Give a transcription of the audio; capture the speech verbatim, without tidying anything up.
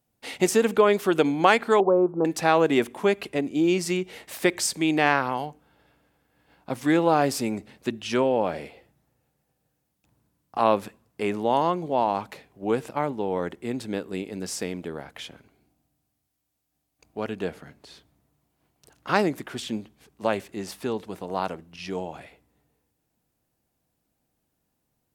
Instead of going for the microwave mentality of quick and easy, fix me now, of realizing the joy of a long walk with our Lord intimately in the same direction. What a difference. I think the Christian life is filled with a lot of joy.